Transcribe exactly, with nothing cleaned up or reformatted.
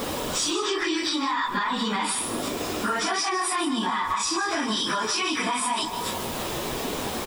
新宿行きが参ります。ご乗車の際には足元にご注意ください。